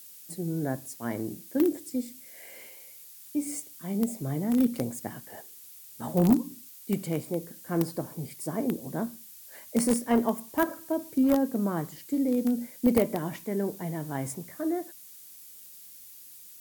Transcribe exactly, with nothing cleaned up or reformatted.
neunzehnhundertzweiundfünfzig ist eines meiner Lieblingswerke. Warum? Die Technik kann es doch nicht sein, oder? Es ist ein auf Packpapier gemaltes Stillleben mit der Darstellung einer weißen Kanne